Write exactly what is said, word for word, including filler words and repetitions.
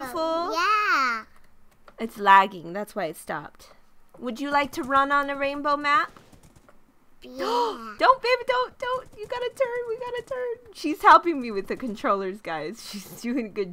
Beautiful? Yeah. It's lagging. That's why it stopped. Would you like to run on a rainbow map? Yeah. Don't, baby, don't, don't. You gotta turn. We gotta turn. She's helping me with the controllers, guys. She's doing a good job.